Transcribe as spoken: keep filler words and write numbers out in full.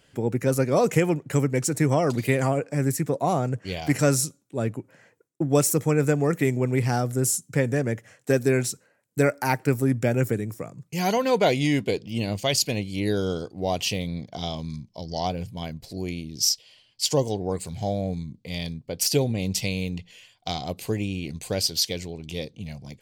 Well, because like, oh, COVID, COVID makes it too hard. We can't have these people on yeah. because like, what's the point of them working when we have this pandemic that there's they're actively benefiting from? Yeah, I don't know about you, but you know, if I spent a year watching um, a lot of my employees struggle to work from home and but still maintained uh, a pretty impressive schedule to get, you know, like